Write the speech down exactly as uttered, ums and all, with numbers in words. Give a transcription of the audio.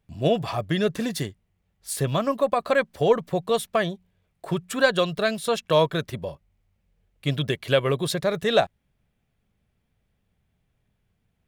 ମୁଁ ଭାବି ନଥିଲି ଯେ ସେମାନଙ୍କ ପାଖରେ ଫୋର୍ଡ ଫୋକସ୍ ପାଇଁ ଖୁଚୁରା ଯନ୍ତ୍ରାଂଶ ଷ୍ଟକ୍‌ରେ ଥିବ, କିନ୍ତୁ ଦେଖିଲା ବେଳକୁ ସେଠାରେ ଥିଲା।